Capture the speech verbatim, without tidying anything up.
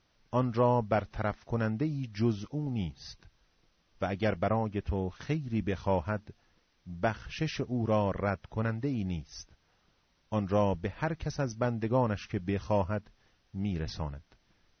آن را برطرف کننده ای جز او نیست و اگر برای تو خیری بخواهد بخشش او را رد کننده ای نیست. آن را به هر کس از بندگانش که بخواهد میرساند.